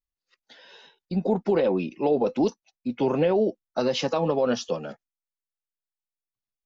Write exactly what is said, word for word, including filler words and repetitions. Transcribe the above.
Incorporeu-hi l'ou batut i torneu-ho a deixatar una bona estona.